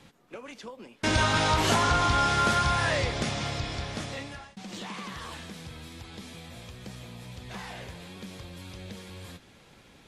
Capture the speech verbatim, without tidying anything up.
Nobody told me.